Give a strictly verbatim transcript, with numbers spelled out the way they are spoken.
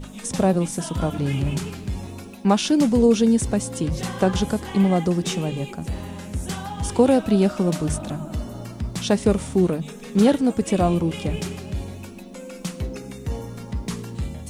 справился с управлением. Машину было уже не спасти, так же, как и молодого человека. Скорая приехала быстро. Шофер фуры нервно потирал руки.